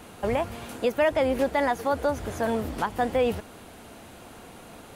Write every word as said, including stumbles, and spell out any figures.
Y espero que disfruten las fotos, que son bastante diferentes.